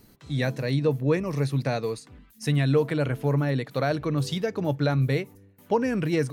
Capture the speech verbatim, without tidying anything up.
y ha traído buenos resultados. Señaló que la reforma electoral conocida como Plan B pone en riesgo